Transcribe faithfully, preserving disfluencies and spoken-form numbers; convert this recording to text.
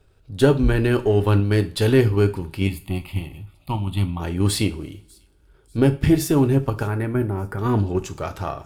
جب میں نے اوون میں جلے ہوئے کوکیز دیکھے تو مجھے مایوسی ہوئی۔ میں پھر سے انہیں پکانے میں ناکام ہو چکا تھا۔